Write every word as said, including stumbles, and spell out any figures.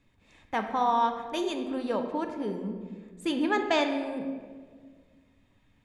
แต่พอได้ยินครูหยกพูดถึงสิ่งที่มันเป็น